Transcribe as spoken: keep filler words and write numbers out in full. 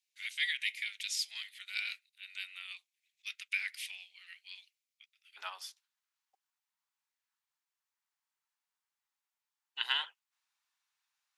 I figured they could have just swung for that and then uh, let the back fall where it will. Who knows? Mm-hmm.